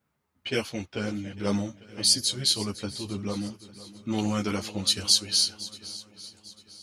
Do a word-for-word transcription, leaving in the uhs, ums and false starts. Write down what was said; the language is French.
Pierrefontaine-les-Blamont est située sur le plateau de Blamont, non loin de la frontière suisse.